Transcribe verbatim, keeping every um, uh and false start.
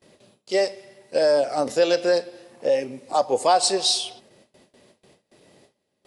και, ε, αν θέλετε, ε, αποφάσεις